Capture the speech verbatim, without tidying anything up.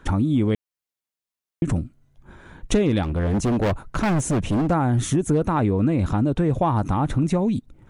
常意味中。这两个人经过看似平淡实则大有内涵的对话达成交易，